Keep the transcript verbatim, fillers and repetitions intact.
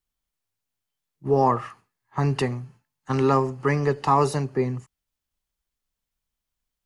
War, hunting, and love bring a thousand painful